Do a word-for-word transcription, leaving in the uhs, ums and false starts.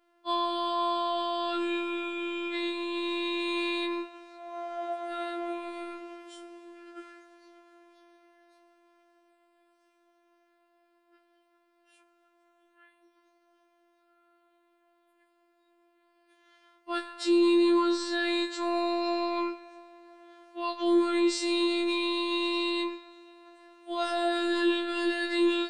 والتين والزيتون وطور سينين وهذا البلد